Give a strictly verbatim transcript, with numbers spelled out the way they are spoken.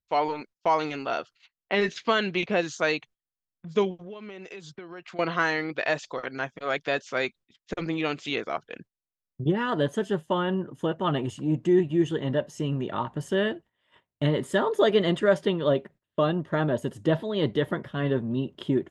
falling falling in love. And it's fun because it's like the woman is the rich one hiring the escort, and I feel like that's like something you don't see as often. Yeah, that's such a fun flip on it because you do usually end up seeing the opposite. And it sounds like an interesting, like, fun premise. It's definitely a different kind of meet cute